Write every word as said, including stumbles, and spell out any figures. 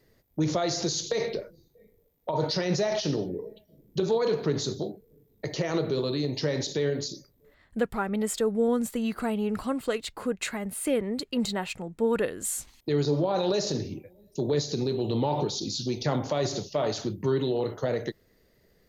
We face the spectre of a transactional world, devoid of principle, accountability and transparency. The Prime Minister warns the Ukrainian conflict could transcend international borders. There is a wider lesson here for Western liberal democracies as we come face to face with brutal autocratic